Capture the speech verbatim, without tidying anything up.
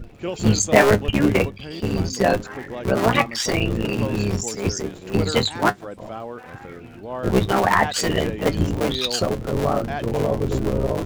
He's therapeutic, he's uh, relaxing, he's, he's, he's just wonderful. There was no accident that he was so beloved all over the world.